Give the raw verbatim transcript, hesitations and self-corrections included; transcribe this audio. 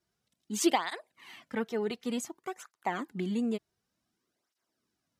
이 시간 그렇게 우리끼리 속닥속닥 밀린 얘기